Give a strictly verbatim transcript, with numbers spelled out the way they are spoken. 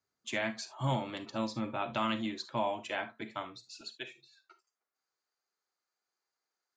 Jack's home and tells him about Donahue's call, Jack becomes suspicious.